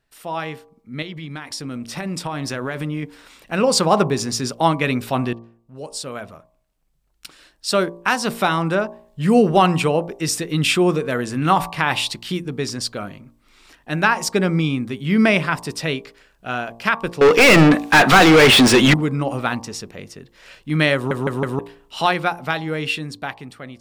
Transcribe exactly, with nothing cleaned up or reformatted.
five, maybe maximum ten times their revenue. And lots of other businesses aren't getting funded whatsoever. So as a founder, your one job is to ensure that there is enough cash to keep the business going. And that's going to mean that you may have to take uh, capital in at valuations that you would not have anticipated. You may have high valuations back in twenty